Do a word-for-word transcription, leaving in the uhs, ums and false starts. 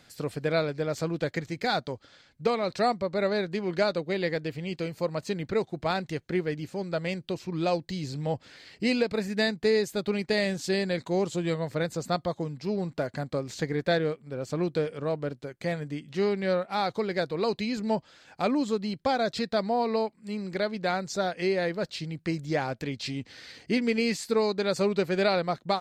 Il Ministro federale della Salute ha criticato Donald Trump per aver divulgato quelle che ha definito informazioni preoccupanti e prive di fondamento sull'autismo. Il presidente statunitense, nel corso di una conferenza stampa congiunta accanto al segretario della Salute Robert Kennedy Junior, ha collegato l'autismo all'uso di paracetamolo in gravidanza e ai vaccini pediatrici. Il ministro della Salute federale Mark